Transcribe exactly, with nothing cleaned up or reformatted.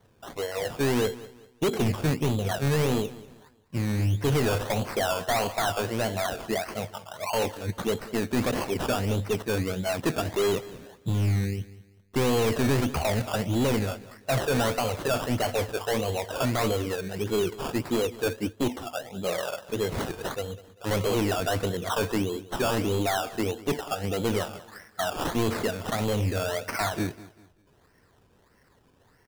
也是有挺幸运的啦，因为嗯，就是我从小到大都是在马来西亚生活嘛，然后可能这次就在学校里面接触人呢，就感觉嗯，就就就是同团一类的。但是呢，当我去到新加坡之后呢，我看到的人呢，就是世界各地不同的这个学生，他们都会聊到这里，然后就有交流啦，就有不同的这种呃思想方面的差异。